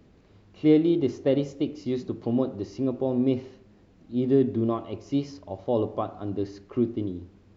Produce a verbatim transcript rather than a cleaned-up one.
clearly the statistics used to promote the Singapore myth either do not exist or fall apart under scrutiny